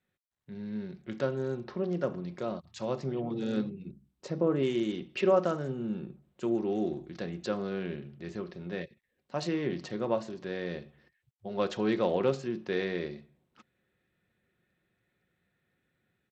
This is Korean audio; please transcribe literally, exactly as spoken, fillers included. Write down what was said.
음, 일단은 토론이다 보니까 저 같은 경우는 체벌이 필요하다는 쪽으로 일단 입장을 내세울 텐데 사실 제가 봤을 때 뭔가 저희가 어렸을 때